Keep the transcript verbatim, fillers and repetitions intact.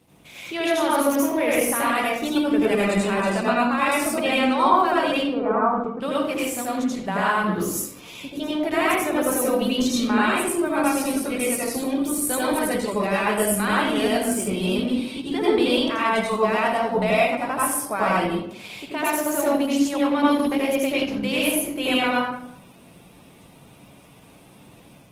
E hoje nós vamos conversar aqui no programa de Rádio Amapá sobre a nova Lei Federal de Proteção de Dados. E quem traz para você ouvinte mais informações sobre esse assunto são as advogadas Mariana Seremi e também a advogada Roberta Pasquale. E caso você ouvinte tenha alguma dúvida a respeito desse tema,